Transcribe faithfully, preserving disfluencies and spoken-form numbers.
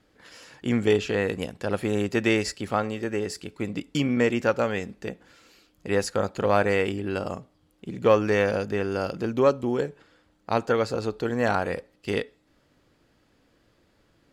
Invece niente, alla fine i tedeschi fanno i tedeschi e quindi immeritatamente riescono a trovare il, il gol de, del, del due a due. Altra cosa da sottolineare, che